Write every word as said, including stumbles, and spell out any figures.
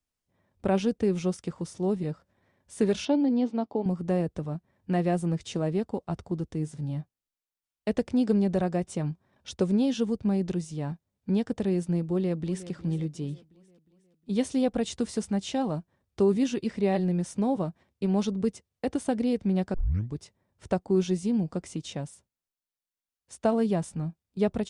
Прожитые в жестких условиях, совершенно незнакомых до этого, навязанных человеку откуда-то извне. Эта книга мне дорога тем, что в ней живут мои друзья, некоторые из наиболее близких мне людей. Если я прочту все сначала, то увижу их реальными снова, и, может быть, это согреет меня как-нибудь в такую же зиму, как сейчас. Стало ясно, я прочту